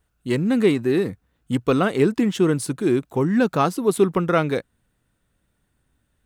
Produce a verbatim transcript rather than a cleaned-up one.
என்னங்க இது! இப்பல்லாம் ஹெல்த் இன்சூரன்ஸுக்கு கொள்ள காசு வசூல் பண்றாங்க.